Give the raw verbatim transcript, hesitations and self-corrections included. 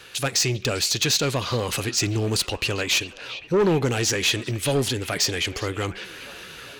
vaccine dose to just over half of its enormous population. One organisation involved in the vaccination programme